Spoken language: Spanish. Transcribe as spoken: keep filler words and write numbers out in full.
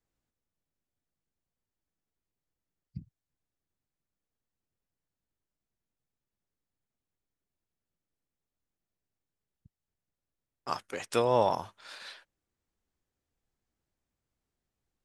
Ah, pero esto,